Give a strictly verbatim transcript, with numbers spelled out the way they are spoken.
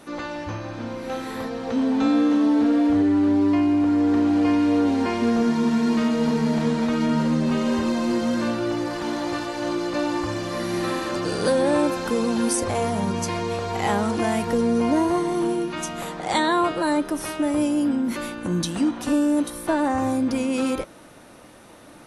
Love goes out, out like a light, out like a flame, and you can't find it.